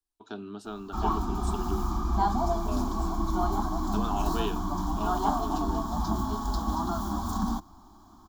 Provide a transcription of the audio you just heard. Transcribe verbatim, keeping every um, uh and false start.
وكان مثلًا داخل له في نُص مليون. آه، تَمَن عربية، آه، تَمَن عربية.